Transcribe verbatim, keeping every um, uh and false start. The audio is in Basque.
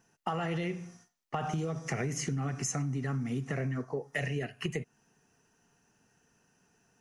Hala ere, patioak tradizionalak izan dira Mediterraneoko herri arkitektonikoen